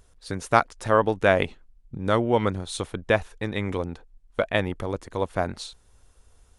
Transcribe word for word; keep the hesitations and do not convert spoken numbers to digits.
Since that terrible day, no woman has suffered death in England for any political offence.